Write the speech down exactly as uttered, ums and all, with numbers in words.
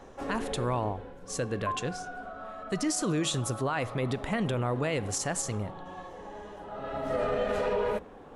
"After all," said the Duchess, "the disillusions of life may depend on our way of assessing it."